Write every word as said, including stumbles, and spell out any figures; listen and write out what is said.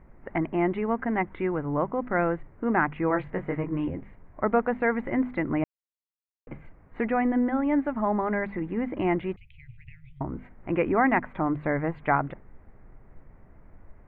and Angie will connect you with local pros who match your specific needs. Or book a service instantly. So join the millions of homeowners who use Angie to care for their homes and get your next home service job done.